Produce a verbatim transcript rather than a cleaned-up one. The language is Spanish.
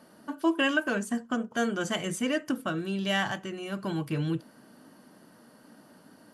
No puedo creer lo que me estás contando. O sea, ¿en serio tu familia ha tenido como que mucho